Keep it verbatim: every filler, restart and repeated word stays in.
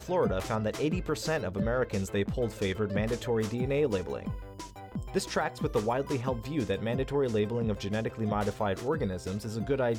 Florida found that eighty percent of Americans they polled favored mandatory D N A labeling. This tracks with the widely held view that mandatory labeling of genetically modified organisms is a good idea.